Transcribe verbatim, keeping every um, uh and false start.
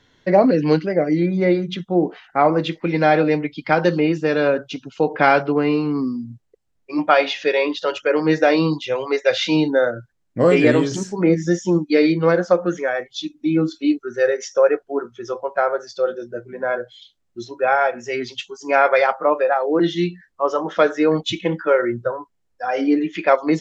Legal mesmo, muito legal. E, e aí, tipo, a aula de culinária, eu lembro que cada mês era, tipo, focado em, em um país diferente. Então, tipo, era um mês da Índia, um mês da China. E aí Olha eram isso. cinco meses, assim. E aí não era só cozinhar, a gente lia os livros, era história pura. O professor contava as histórias da, da culinária dos lugares, aí a gente cozinhava. Aí a prova era hoje, nós vamos fazer um chicken curry. Então, aí ele ficava o mês